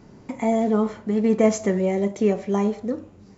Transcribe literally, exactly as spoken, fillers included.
I don't know maybe that's the reality of life no